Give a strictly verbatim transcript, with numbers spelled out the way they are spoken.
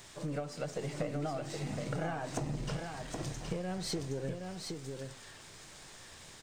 Měl sulla serie F, no, rad, rad, eram sigure, eram sigure.